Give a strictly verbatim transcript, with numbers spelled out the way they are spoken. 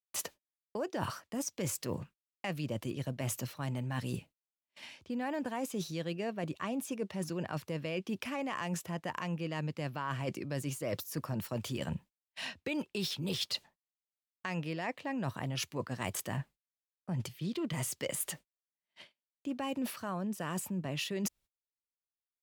»Oh doch, das bist du«, erwiderte ihre beste Freundin Marie. Die neununddreißigjährige war die einzige Person auf der Welt, die keine Angst hatte, Angela mit der Wahrheit über sich selbst zu konfrontieren. »Bin ich nicht!« Angela klang noch eine Spur gereizter. »Und wie du das bist!« Die beiden Frauen saßen bei schönstem